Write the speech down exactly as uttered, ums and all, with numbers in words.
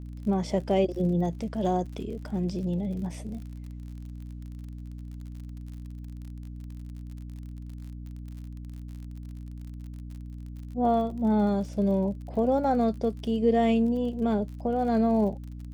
まあ、社会人になってからっていう感じになりますね。は、まあ、そのコロナの時ぐらいに、まあ、コロナの